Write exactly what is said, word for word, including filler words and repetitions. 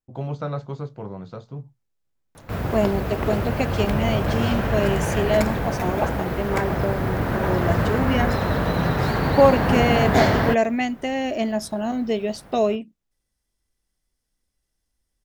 ¿Cómo están las cosas por donde estás tú? Bueno, te cuento que aquí en Medellín, pues sí la hemos pasado bastante mal con, con las lluvias, porque particularmente en la zona donde yo estoy,